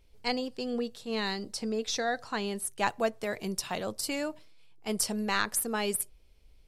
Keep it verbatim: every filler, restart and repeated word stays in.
anything we can to make sure our clients get what they're entitled to and to maximize